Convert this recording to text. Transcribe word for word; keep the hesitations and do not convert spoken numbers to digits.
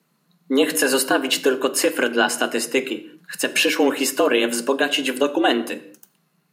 Nie chcę zostawić tylko cyfr dla statystyki. Chcę przyszłą historię wzbogacić w dokumenty.